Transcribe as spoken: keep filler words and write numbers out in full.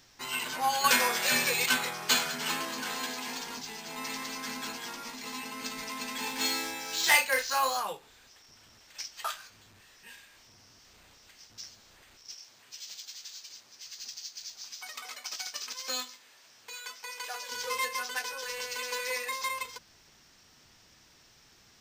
Oh, no, shit. Shaker solo.